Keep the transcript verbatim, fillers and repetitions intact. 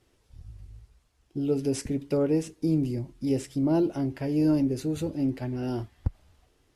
Los descriptores "indio" y "esquimal" han caído en desuso en Canadá.